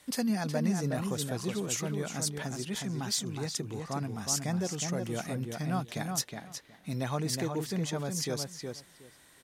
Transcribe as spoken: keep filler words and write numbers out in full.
انتونی البنیزی نخست وزیر استرالیا از پذیرش مسئولیت بحران مسکن در استرالیا امتناع کرد. این در حالی است که گفته می شود سیاست